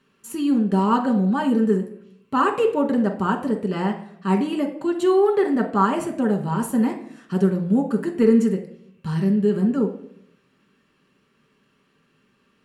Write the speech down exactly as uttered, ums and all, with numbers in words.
பசியும் தாகமுமா இருந்தது. பாட்டி போட்டிருந்த பாத்திரத்துல அடியில கொஞ்சோண்டு இருந்த பாயசத்தோட வாசனை அதோட மூக்குக்கு தெரிஞ்சது. பறந்து வந்து